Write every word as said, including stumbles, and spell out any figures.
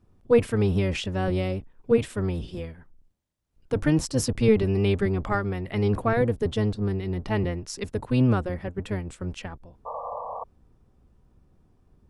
Wait for me here, Chevalier. Wait for me here." The prince disappeared in the neighboring apartment and inquired of the gentleman in attendance if the Queen Mother had returned from chapel.